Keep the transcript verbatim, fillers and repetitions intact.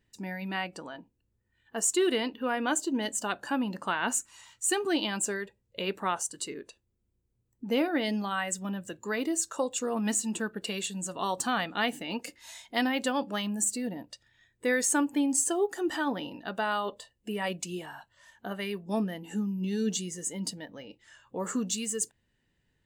Mary Magdalene. A student, who I must admit stopped coming to class, simply answered, a prostitute. Therein lies one of the greatest cultural misinterpretations of all time, I think, and I don't blame the student. There is something so compelling about the idea of a woman who knew Jesus intimately, or who Jesus